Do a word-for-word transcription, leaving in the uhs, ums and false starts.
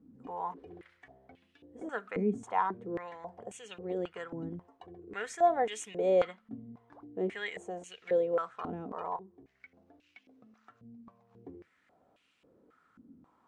Cool. This is a very stacked roll. This is a really good one. Most of them are just mid. But I feel like this is a really well thought out roll.